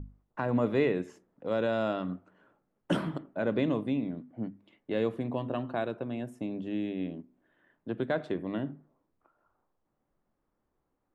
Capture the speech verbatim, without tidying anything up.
Aí uma vez, eu era, era bem novinho, e aí eu fui encontrar um cara também assim, de, de aplicativo, né?